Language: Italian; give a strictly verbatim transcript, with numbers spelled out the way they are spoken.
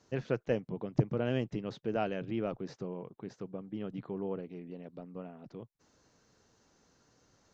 Nel frattempo, contemporaneamente in ospedale arriva questo, questo bambino di colore che viene abbandonato